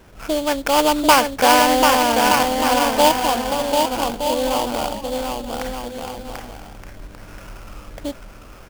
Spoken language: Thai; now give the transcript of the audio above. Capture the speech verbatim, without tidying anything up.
คือมันก็ลำบากใจเราก็ขอโทษขอโทษเรามาที่